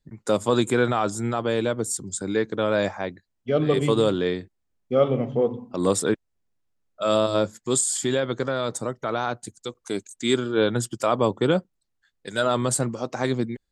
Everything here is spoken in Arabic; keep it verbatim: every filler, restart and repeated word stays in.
انت فاضي كده؟ انا عايزين نلعب اي لعبه بس مسليه كده ولا اي حاجه؟ يلا ايه، فاضي بينا. ولا ايه؟ يلا انا فاضي. خلاص ايه. آه بص، في لعبه كده اتفرجت عليها على التيك توك كتير، ناس بتلعبها وكده. ان انا مثلا بحط حاجه في دماغي